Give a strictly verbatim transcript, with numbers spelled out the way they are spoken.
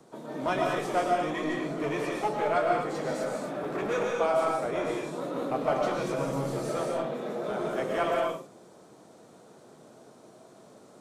manifestado interesse em cooperar com a investigação. O primeiro passo para isso, a partir dessa manifestação, é que ela